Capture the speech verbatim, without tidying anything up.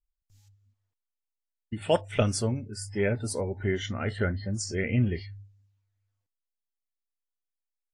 Die Fortpflanzung ist der des Europäischen Eichhörnchens sehr ähnlich.